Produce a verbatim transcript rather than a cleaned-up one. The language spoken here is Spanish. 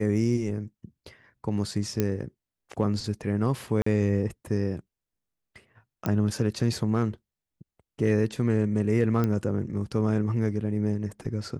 que vi, eh, como se dice, cuando se estrenó fue este, ay, no me sale Chainsaw Man, que de hecho me, me leí el manga también, me gustó más el manga que el anime en este caso.